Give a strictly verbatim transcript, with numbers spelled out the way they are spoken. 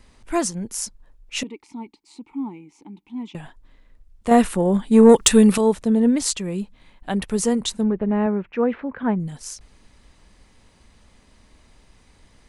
Presents should excite surprise and pleasure. Therefore, you ought to involve them in a mystery and present them with an air of joyful kindness.